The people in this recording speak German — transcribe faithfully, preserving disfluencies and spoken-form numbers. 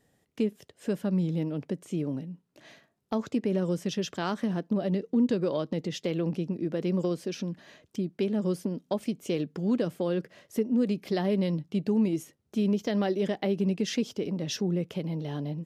Gift für Familien und Beziehungen. Auch die belarussische Sprache hat nur eine untergeordnete Stellung gegenüber dem Russischen. Die Belarussen, offiziell Brudervolk, sind nur die Kleinen, die Dummis, die nicht einmal ihre eigene Geschichte in der Schule kennenlernen.